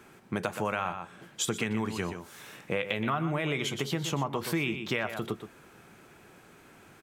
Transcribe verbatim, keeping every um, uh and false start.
μεταφορά στο καινούριο. Ε, ενώ αν μου έλεγες ότι έχει ενσωματωθεί και αυτό το...